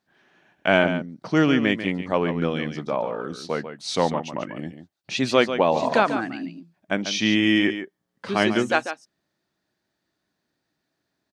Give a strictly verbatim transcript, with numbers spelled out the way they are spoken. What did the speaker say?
and clearly making probably millions of dollars, like so much money. She's like well off. She's got money. And she kind of